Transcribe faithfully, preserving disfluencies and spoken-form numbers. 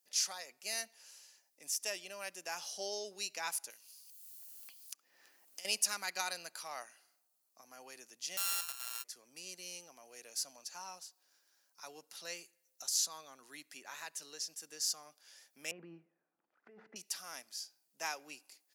try again. Instead, you know what I did that whole week after? Anytime I got in the car, on my way to the gym, on my way to a meeting, on my way to someone's house, I would play a song on repeat. I had to listen to this song maybe fifty times that week.